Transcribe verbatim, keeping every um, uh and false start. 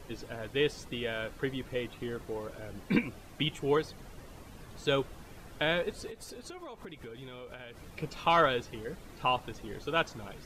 is uh, this, the uh, preview page here for um, Beach Wars. So uh, it's it's it's overall pretty good. You know, uh, Katara is here, Toph is here, so that's nice.